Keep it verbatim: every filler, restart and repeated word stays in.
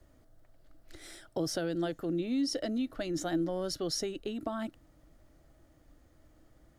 Also in local news, new Queensland laws will see e-bike